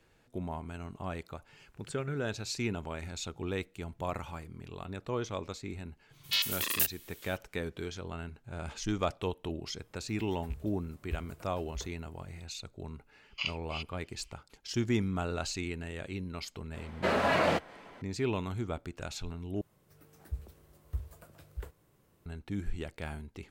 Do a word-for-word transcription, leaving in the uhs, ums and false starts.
kumaanmenon aika, mutta se on yleensä siinä vaiheessa, kun leikki on parhaimmillaan, ja toisaalta siihen myöskin sitten kätkeytyy sellainen äh, syvä totuus, että silloin kun pidämme tauon siinä vaiheessa, kun me ollaan kaikista syvimmällä siinä ja innostuneimmilla, niin silloin on hyvä pitää sellainen lu- tyhjäkäynti,